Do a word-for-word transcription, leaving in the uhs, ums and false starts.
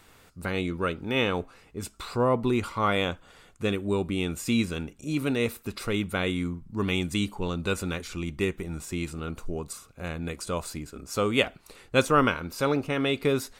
value right now is probably higher than it will be in season, even if the trade value remains equal and doesn't actually dip in season and towards uh, next off season. So yeah, that's where I'm at. I'm selling Cam Akers.